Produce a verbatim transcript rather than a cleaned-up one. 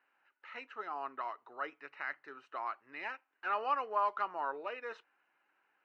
patreon dot great detectives dot net. And I want to welcome our latest